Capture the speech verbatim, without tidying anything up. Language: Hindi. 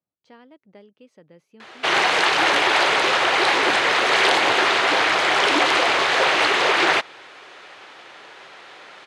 चालक दल के सदस्यों की